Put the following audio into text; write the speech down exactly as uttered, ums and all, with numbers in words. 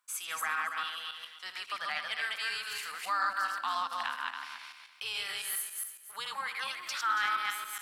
see around me, to the people that I've interviewed through work, all of that, is when we're in times